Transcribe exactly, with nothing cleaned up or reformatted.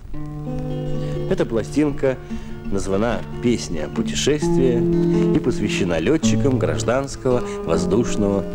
Эта пластинка названа «Песня о путешествии» и посвящена летчикам гражданского воздушного